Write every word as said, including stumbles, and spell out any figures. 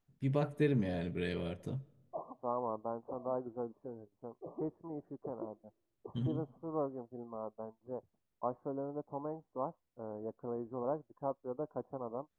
Bir bak derim yani Braveheart'a. Tamam abi, ben sana daha güzel bir şey önereceğim. Catch Me If You Can abi. Hı hı. Steven Spielberg'in filmi abi bence. Başrollerinde Tom Hanks var. E, yakalayıcı olarak. DiCaprio da kaçan adam.